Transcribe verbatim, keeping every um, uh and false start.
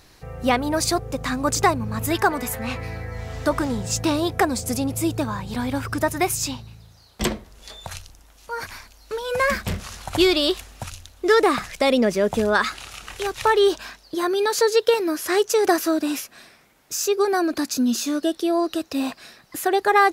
闇の書って単語自体もまずいかもですね。特に四天一家の出自についてはいろいろ複雑ですし。あ、みんな。ユリ、どうだ二人の状況は。やっぱり闇の書事件の最中だそうです。シグナムたちに襲撃を受けて、それから